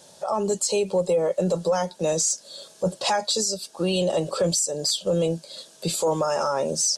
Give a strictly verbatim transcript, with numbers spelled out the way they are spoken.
On the table there in the blackness, with patches of green and crimson swimming before my eyes.